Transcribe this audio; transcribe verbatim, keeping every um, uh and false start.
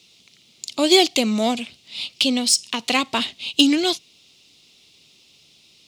Odio el temor que nos atrapa y no nos